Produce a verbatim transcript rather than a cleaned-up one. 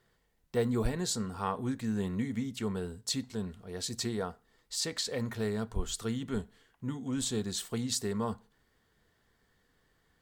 Dan Johannesen har udgivet en ny video med titlen, og jeg citerer, Seks anklager på stribe, nu udsættes frie stemmer.